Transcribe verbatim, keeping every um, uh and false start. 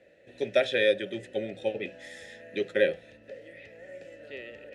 contarse a YouTube como un hobby, yo creo. Sí.